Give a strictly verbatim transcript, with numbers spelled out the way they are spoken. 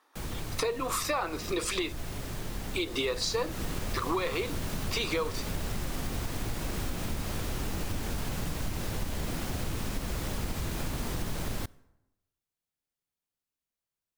Taluft-a n tneflit i d-yersan deg wahil tigawt.